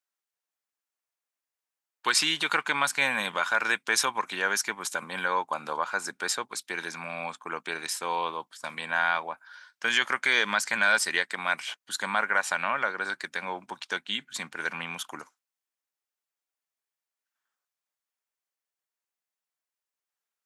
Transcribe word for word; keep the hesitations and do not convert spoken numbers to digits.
Pues sí, yo creo que más que en bajar de peso, porque ya ves que, pues, también luego cuando bajas de peso, pues, pierdes músculo, pierdes todo, pues, también agua. Entonces, yo creo que más que nada sería quemar, pues, quemar grasa, ¿no? La grasa que tengo un poquito aquí, pues, sin perder mi músculo.